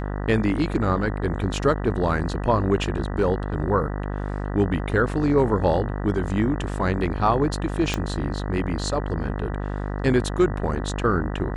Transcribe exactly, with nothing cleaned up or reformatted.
and the economic and constructive lines upon which it is built and worked will be carefully overhauled with a view to finding how its deficiencies may be supplemented and its good points turned to